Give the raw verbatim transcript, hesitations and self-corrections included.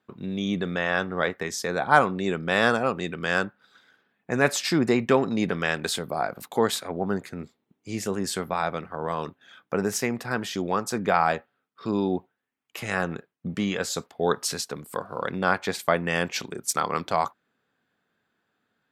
need a man, right? They say that, I don't need a man, I don't need a man. And that's true, they don't need a man to survive. Of course, a woman can easily survive on her own, but at the same time, she wants a guy who can be a support system for her, and not just financially. It's not what I'm talking